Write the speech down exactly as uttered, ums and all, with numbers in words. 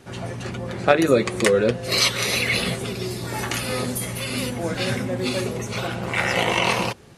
How do you like Florida? Florida and everybody is fun.